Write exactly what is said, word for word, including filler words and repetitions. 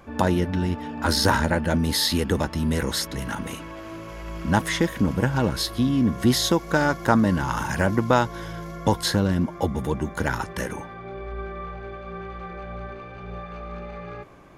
pajedly a zahradami s jedovatými rostlinami. Na všechno vrhala stín vysoká kamenná hradba po celém obvodu kráteru.